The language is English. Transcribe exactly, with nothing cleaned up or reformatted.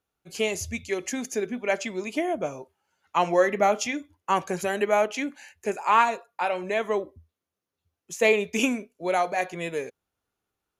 You can't speak your truth to the people that you really care about. I'm worried about you. I'm concerned about you. Because I, I don't never say anything without backing it up.